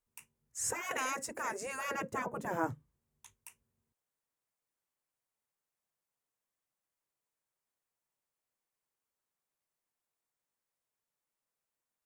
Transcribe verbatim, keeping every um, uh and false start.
Sale ya ci kaji ranar Takutaha.